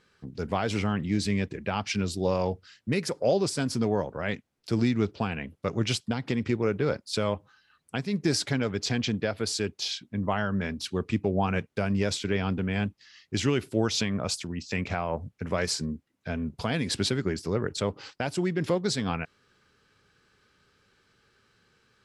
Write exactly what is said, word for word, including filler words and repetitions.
The advisors aren't using it. The adoption is low. It makes all the sense in the world, right? To lead with planning, but we're just not getting people to do it. So I think this kind of attention deficit environment where people want it done yesterday on demand is really forcing us to rethink how advice and, and planning specifically is delivered. So that's what we've been focusing on.